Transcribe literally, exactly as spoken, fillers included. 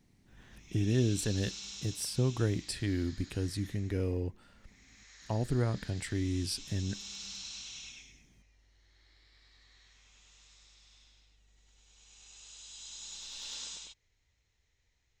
It is, and it it's so great too, because you can go all throughout countries and